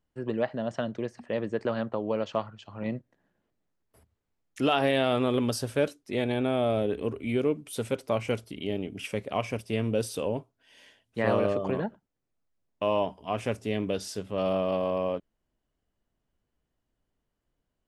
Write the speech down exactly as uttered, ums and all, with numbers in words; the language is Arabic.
بالوحدة مثلا طول السفرية، بالذات لو هي مطولة شهر شهرين؟ لا، هي انا لما سافرت يعني انا يوروب سافرت عشر يعني مش فاكر عشر ايام بس. اه ف يا ولا في كل ده؟ اه عشر ايام بس. ف